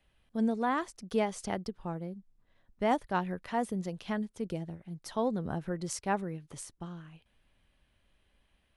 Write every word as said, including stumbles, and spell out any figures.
When the last guest had departed, Beth got her cousins and Kenneth together and told them of her discovery of the spy.